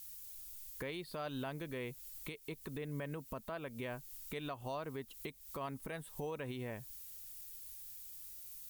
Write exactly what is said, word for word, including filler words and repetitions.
ਕਈ ਸਾਲ ਲੰਘ ਗਏ ਕਿ ਇੱਕ ਦਿਨ ਮੈਨੂੰ ਪਤਾ ਲੱਗਿਆ ਕਿ ਲਾਹੌਰ ਵਿੱਚ ਇੱਕ ਕਾਨਫਰੰਸ ਹੋ ਰਹੀ ਹੈ.